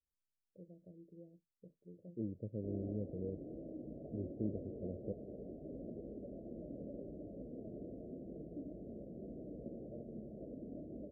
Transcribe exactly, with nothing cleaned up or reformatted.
esa cantidad de explicación. Y pasa que hoy en día tenés distintas instalaciones.